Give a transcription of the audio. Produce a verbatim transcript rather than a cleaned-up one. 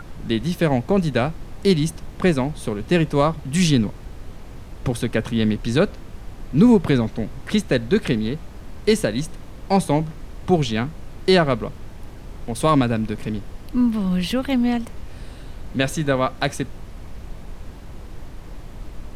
les différents candidats et listes présents sur le territoire du Giennois. Pour ce quatrième épisode, nous vous présentons Christelle Decrémier et sa liste Ensemble pour Gien et Arablois. Bonsoir Madame Decrémier. Bonjour Romuald. Merci d'avoir accepté